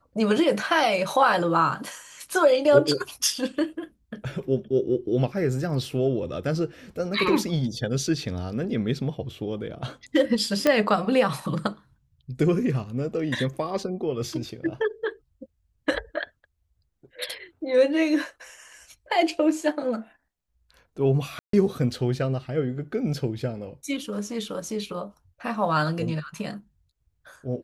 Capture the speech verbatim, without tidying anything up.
你们这也太坏了吧！做人一定要正我我直。我我我我妈也是这样说我的，但是但那个都是以前的事情啊，那也没什么好说的呀。确实，现在也管不了了。对呀，那都以前发生过的事情啊。你们这个太抽象了。对，我们还有很抽象的，还有一个更抽象的。细说细说细说，太好玩了，跟你聊天。我